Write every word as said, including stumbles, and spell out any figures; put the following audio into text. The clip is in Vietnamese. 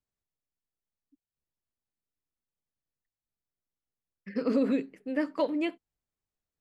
Ừ, nó cũng nhức.